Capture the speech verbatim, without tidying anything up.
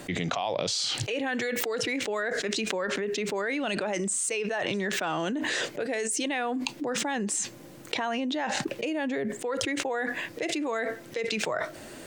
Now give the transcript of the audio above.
you can call us. eight hundred, four three four, five four five four. You want to go ahead and save that in your phone because, you know, we're friends. Callie and Jeff. eight hundred, four three four, five four five four.